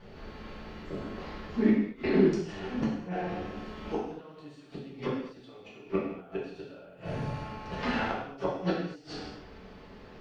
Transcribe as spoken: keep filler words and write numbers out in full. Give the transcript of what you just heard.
Orthodontists are particularly like this today. Orthodontists